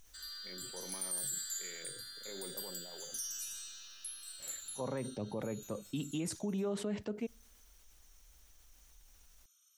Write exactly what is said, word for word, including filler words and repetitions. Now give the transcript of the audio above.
en forma eh, revuelta con el agua. Correcto, correcto. Y, y es curioso esto que